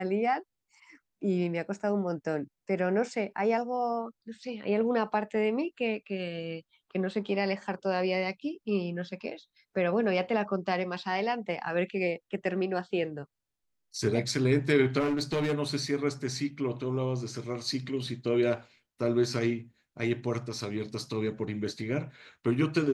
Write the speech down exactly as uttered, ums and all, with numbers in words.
salían y me ha costado un montón. Pero no sé, hay algo, no sé, hay alguna parte de mí que, que, que no se quiere alejar todavía de aquí y no sé qué es. Pero bueno, ya te la contaré más adelante, a ver qué, qué termino haciendo. Será excelente, tal vez todavía no se cierra este ciclo, tú hablabas de cerrar ciclos y todavía tal vez hay, hay puertas abiertas todavía por investigar, pero yo te,